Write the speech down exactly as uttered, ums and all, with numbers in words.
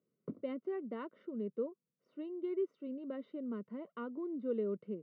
প্যাঁচার ডাক শুনে তো শ্রীঙ্গেরি শ্রীনিবাসের মাথায় আগুন জ্বলে ওঠে।